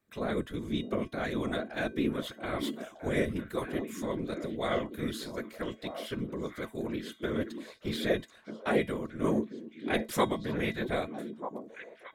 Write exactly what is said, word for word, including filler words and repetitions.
Cloud, who rebuilt Iona Abbey, was asked where he got it from that the wild goose is the Celtic symbol of the Holy Spirit. He said, "I don't know. I probably made it up."